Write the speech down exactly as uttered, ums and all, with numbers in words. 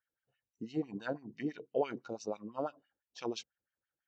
yeniden bir oy kazanma çalışması